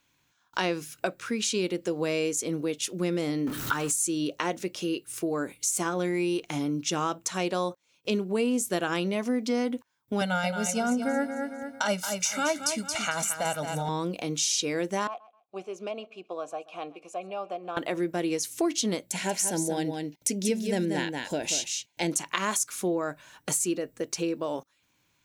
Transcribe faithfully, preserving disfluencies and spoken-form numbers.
I've appreciated the ways in which women I see advocate for salary and job title in ways that I never did when I was younger. I've tried to pass that along and share that with as many people as I can, because I know that not everybody is fortunate to have, have someone, someone to give, to give them, them that, that push, push and to ask for a seat at the table.